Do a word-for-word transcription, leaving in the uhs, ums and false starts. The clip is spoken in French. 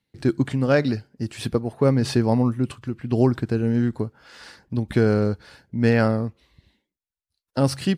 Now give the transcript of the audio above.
aucune règle et tu sais pas pourquoi, mais c'est vraiment le, le truc le plus drôle que t'as jamais vu, quoi. Donc, euh, mais un, un script